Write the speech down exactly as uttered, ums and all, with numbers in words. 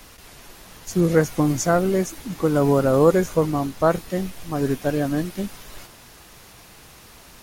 Sus responsables y colaboradores forman parte, mayoritariamente,